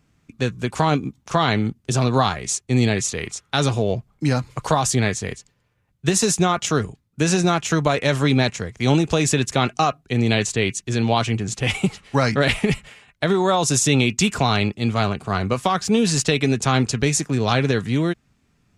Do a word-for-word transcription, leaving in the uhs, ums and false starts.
that the crime crime is on the rise in the United States as a whole, yeah, across the United States. This is not true. This is not true by every metric. The only place that it's gone up in the United States is in Washington State. Right. Right. Everywhere else is seeing a decline in violent crime. But Fox News has taken the time to basically lie to their viewers.